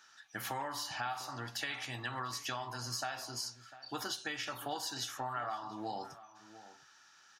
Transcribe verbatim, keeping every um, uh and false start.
The force has undertaken numerous joint exercises with special forces from around the world.